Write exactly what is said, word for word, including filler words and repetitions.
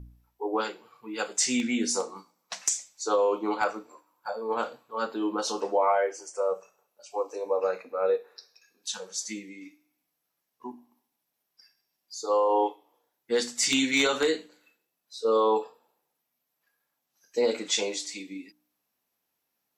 or when you have a T V or something, so you don't have to you don't have, you don't have to mess with the wires and stuff. That's one thing I like about it. Chinese T V. Oop. So here's the T V of it. So I think I could change T V.